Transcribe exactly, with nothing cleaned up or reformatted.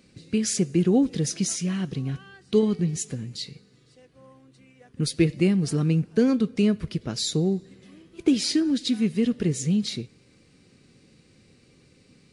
perceber outras que se abrem a todo instante. Nos perdemos lamentando o tempo que passou e deixamos de viver o presente.